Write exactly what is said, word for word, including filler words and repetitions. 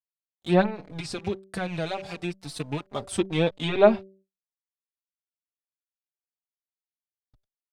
Yang disebutkan dalam hadis tersebut maksudnya ialah